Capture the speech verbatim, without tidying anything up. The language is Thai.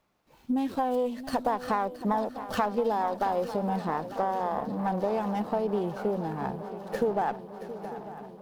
ไม่ค่อยค่ะแต่คราวเมื่อคราวที่แล้วไปใช่ไหมคะก็มันก็ยังไม่ค่อยดีขึ้นนะคะคือแบบ